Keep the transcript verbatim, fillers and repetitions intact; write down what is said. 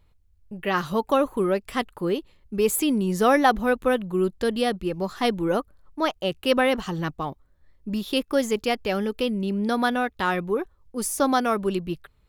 গ্ৰাহকৰ সুৰক্ষাতকৈ বেছি নিজৰ লাভৰ ওপৰত গুৰুত্ব দিয়া ব্যৱসায়বোৰক মই একেবাৰে ভাল নাপাওঁ, বিশেষকৈ যেতিয়া তেওঁলোকে নিম্ন মানৰ তাঁৰবোৰ উচ্চ মানৰ বুলি বিক্ৰী